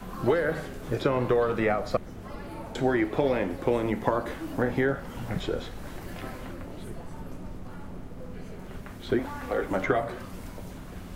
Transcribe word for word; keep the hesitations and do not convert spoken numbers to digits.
with its own door to the outside. It's where you pull in. You pull in, you park right here. Watch this. See, there's my truck.